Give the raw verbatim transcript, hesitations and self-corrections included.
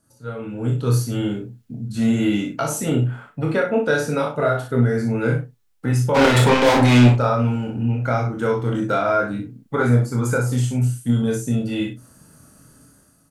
Mostra muito assim de assim do que acontece na prática mesmo, né? Principalmente quando alguém está num, num cargo de autoridade. Por exemplo, se você assiste um filme assim de